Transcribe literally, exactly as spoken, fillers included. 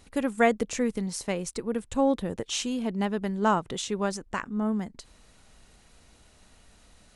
He could have read the truth in his face. It would have told her that she had never been loved as she was at that moment.